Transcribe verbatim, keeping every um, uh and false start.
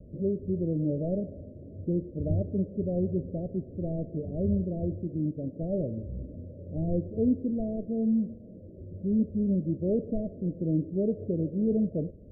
Schluss über den Erwerb des Verwaltungsgebäudes Stadtstraße einunddreißig in Sankt Gallen. Als Unterlagen dient Ihnen die Botschaft und der Entwurf der Regierung vom